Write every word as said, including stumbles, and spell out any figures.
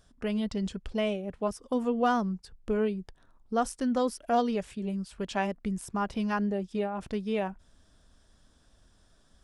bring it into play. It was overwhelmed, buried, lost in those earlier feelings which I had been smarting under year after year.